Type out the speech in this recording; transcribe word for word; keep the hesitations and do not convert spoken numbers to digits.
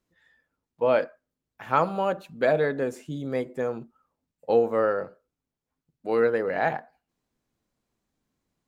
But how much better does he make them over where they were at?